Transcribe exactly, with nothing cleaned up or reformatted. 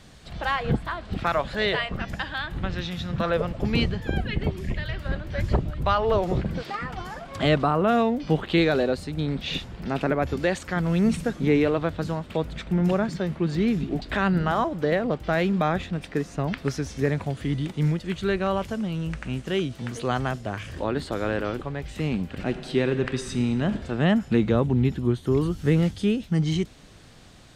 de praia, sabe? Faroceiro? Tá indo pra praia. Uhum. Mas a gente não tá levando comida. Ah, mas a gente tá levando um tanto de coisa. Balão. Balão. É balão. Porque, galera, é o seguinte, Natália bateu dez K no Insta e aí ela vai fazer uma foto de comemoração. Inclusive, o canal dela tá aí embaixo na descrição, se vocês quiserem conferir. E muito vídeo legal lá também, hein? Entra aí, vamos lá nadar. Olha só, galera, olha como é que você entra. Aqui era da piscina, tá vendo? Legal, bonito, gostoso. Vem aqui na digital.